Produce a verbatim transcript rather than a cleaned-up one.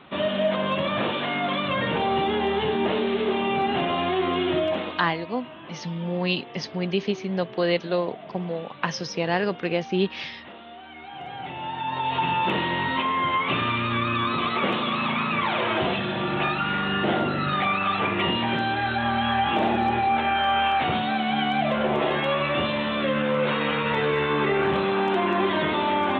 Algo, es muy, es muy difícil no poderlo como asociar a algo, porque así